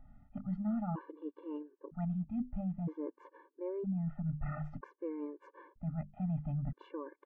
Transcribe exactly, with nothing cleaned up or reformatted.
It was not often he came, but when he did pay visits, Mary knew from past experience they were anything but short.